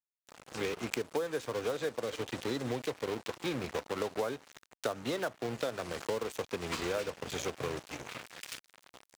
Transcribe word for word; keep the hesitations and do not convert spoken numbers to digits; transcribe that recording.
eh, y que pueden desarrollarse para sustituir muchos productos químicos, con lo cual también apuntan a la mejor sostenibilidad de los procesos productivos.